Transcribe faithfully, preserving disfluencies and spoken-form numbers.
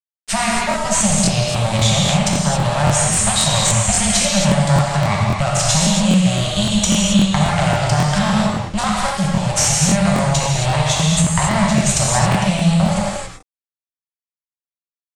Find what the safety information identify devices specialist is at gmail dot com. That's J U V E D E R A dot com. Not for people with severe allergic reactions, allergies to lighting,